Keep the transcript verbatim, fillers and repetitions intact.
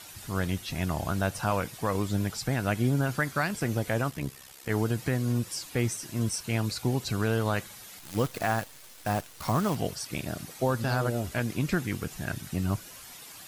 for any channel, and that's how it grows and expands. Like even that Frank Grimes thing, like I don't think there would have been space in Scam School to really like look at that carnival scam or to have a, an interview with him, you know.